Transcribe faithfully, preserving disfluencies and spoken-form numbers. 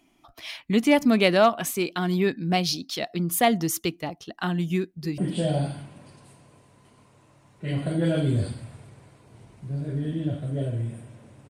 Le Théâtre Mogador, c'est un lieu magique, une salle de spectacle, un lieu de vie.